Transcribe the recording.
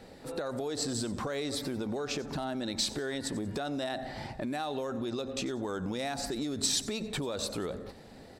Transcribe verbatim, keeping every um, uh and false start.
Lift our voices in praise through the worship time and experience. We've done that. And now, Lord, we look to your word, and we ask that you would speak to us through it.